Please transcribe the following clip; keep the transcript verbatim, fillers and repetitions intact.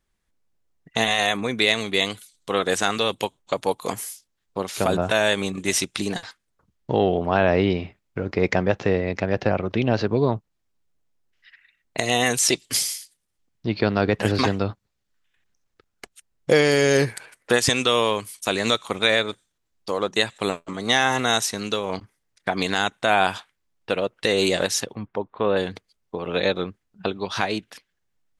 Eh, muy bien, muy bien. Progresando poco a poco por ¿Qué onda? falta de mi disciplina. Uh, mal ahí. ¿Pero que cambiaste, cambiaste la rutina hace poco? Eh, sí, ¿Y qué onda? ¿Qué estás es más. haciendo? Eh, estoy haciendo, saliendo a correr todos los días por la mañana, haciendo caminata, trote y a veces un poco de correr algo height.